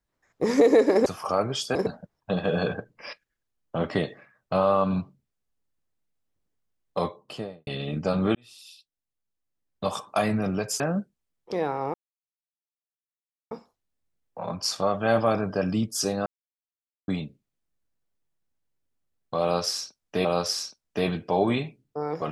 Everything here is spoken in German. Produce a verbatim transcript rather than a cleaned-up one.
Zur Frage stellen? Okay. Ähm, okay, dann würde ich noch eine letzte. Ja. Und zwar, wer war denn der Leadsänger Queen? War das, war das David Bowie? Äh.